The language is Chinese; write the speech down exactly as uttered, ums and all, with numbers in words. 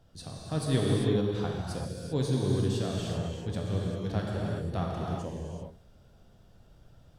它只有微微的盘整，或者是微微的下修，会讲说不太可能有大跌的状况。